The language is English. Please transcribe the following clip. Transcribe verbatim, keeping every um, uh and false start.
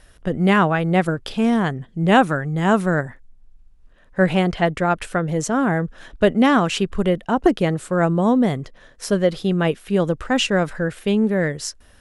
But now I never can. Never, never. Her hand had dropped from his arm, but now she put it up again for a moment, so that he might feel the pressure of her fingers.